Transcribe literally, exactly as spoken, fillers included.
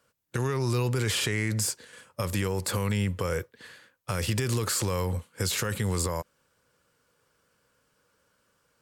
There were a little bit of shades of the old Tony, but uh, he did look slow. His striking was off.